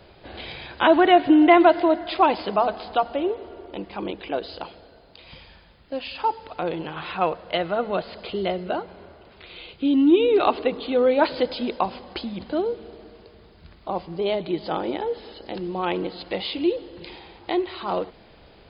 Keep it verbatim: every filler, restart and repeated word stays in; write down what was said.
I would have never thought twice about stopping and coming closer. The shop owner, however, was clever. He knew of the curiosity of people, of their desires, and mine especially, and how